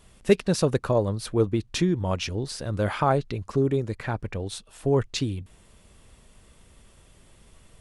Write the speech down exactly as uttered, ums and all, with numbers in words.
Thickness of the columns will be two modules and their height including the capitals fourteen.